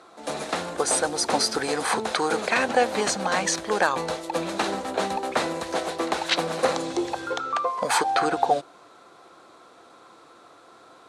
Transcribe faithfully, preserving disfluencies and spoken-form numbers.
possamos construir um futuro cada vez mais plural. Um futuro com